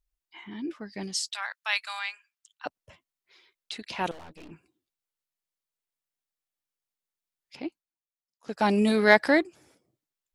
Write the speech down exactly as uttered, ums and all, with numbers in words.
And we're going to start by going up to cataloging. Okay, click on New Record.